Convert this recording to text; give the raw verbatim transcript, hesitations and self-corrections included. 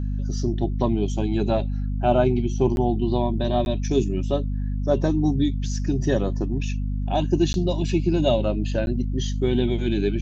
kısım toplamıyorsan ya da herhangi bir sorun olduğu zaman beraber çözmüyorsan zaten bu büyük bir sıkıntı yaratırmış. Arkadaşın da o şekilde davranmış, yani gitmiş böyle böyle demiş.